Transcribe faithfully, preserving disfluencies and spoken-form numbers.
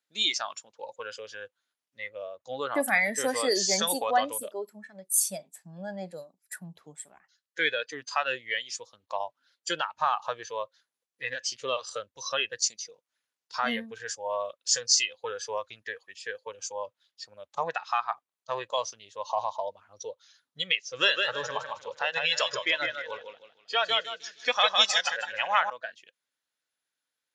利益上的冲突，或者说是那个工作上，就反正说是人际关系沟通上的浅层的那种冲突，是吧？对的，就是他的语言艺术很高，就哪怕好比说人家提出了很不合理的请求，他也不是说生气、嗯、或者说给你怼回去，或者说什么的，他会打哈哈，他会告诉你说好好好我马上做，你每次问他都是马上做，他还能给你找出编的理由来，这样你就好像你一拳打在棉花上那种感觉。